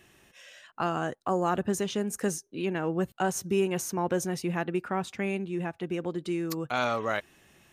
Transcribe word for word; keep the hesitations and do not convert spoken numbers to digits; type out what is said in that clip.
uh, a lot of positions because, you know, with us being a small business, you had to be cross-trained. You have to be able to do Oh, right.